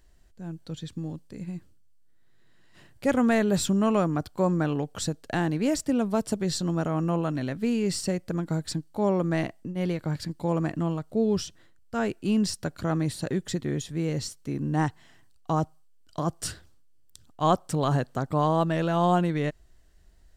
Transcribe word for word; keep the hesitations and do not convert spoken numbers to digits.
Tää on tosi smoothia, hei. Kerro meille sun noloimmat kommellukset ääniviestillä. WhatsAppissa numero on nolla neljä viisi seitsemän kahdeksan kolme neljä kahdeksan kolme nolla kuusi tai Instagramissa yksityisviestinä at, at, at lähettäkää meille ääniviestinä.